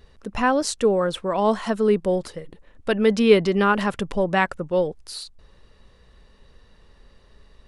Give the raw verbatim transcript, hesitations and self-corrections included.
The palace doors were all heavily bolted, but Medea did not have to pull back the bolts.